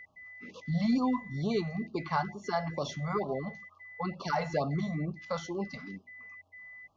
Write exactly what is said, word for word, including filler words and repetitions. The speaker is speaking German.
Liu Ying bekannte seine Verschwörung und Kaiser Ming verschonte ihn.